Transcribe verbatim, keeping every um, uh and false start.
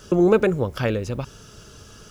มึงไม่เป็นห่วงใครเลยใช่ปะ